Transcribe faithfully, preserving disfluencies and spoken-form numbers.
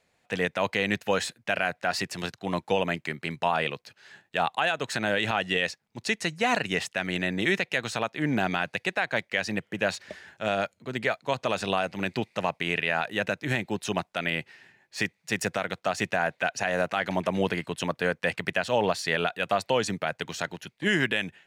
ajattelin, että okei, nyt voisi täräyttää sitten semmoiset kunnon kolmenkympin pailut. Ja ajatuksena jo ihan jees, mutta sitten se järjestäminen, niin yhtäkkiä kun sä alat ynnäämään, että ketä kaikkea sinne pitäisi äh, kuitenkin kohtalaisen laaja tämmöinen tuttava piiri ja jätät yhden kutsumatta, niin sitten sit se tarkoittaa sitä, että sä jätät aika monta muutakin kutsumatta, joita ehkä pitäisi olla siellä. Ja taas toisinpäin, että kun sä kutsut yhden,